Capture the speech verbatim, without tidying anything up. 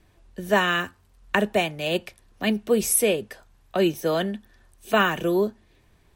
dda arbennig, mae'n bwysig oeddwn farw